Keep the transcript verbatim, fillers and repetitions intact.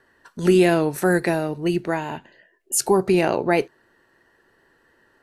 Leo, Virgo, Libra, Scorpio, right?